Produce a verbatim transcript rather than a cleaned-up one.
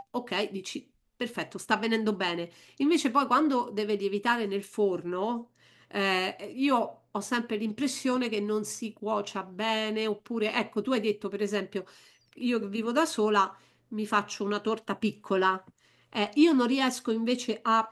Okay, dici: "Perfetto, sta venendo bene". Invece poi quando deve lievitare nel forno, ehm, io ho sempre l'impressione che non si cuocia bene, oppure ecco, tu hai detto per esempio, io che vivo da sola mi faccio una torta piccola, eh, io non riesco invece a